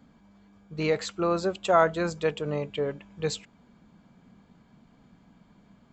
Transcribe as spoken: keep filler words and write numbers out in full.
The explosive charges detonated, destroying